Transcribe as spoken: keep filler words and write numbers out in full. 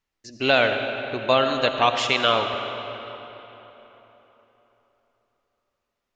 blood to burn the toxin out.